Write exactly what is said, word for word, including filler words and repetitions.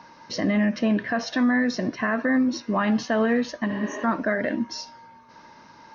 and entertained customers in taverns, wine cellars, and in front gardens.